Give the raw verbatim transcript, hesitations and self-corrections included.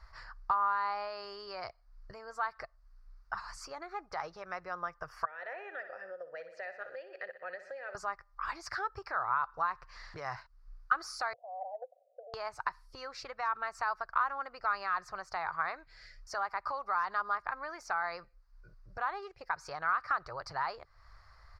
I, there was like, oh, Sienna had daycare maybe on like the Friday and I got home on the Wednesday or something. And honestly, I was like, I just can't pick her up. Like, yeah, I'm so yes, I feel shit about myself. Like, I don't want to be going out. I just want to stay at home. So like I called Ryan and I'm like, I'm really sorry, but I need you to pick up Sienna. I can't do it today.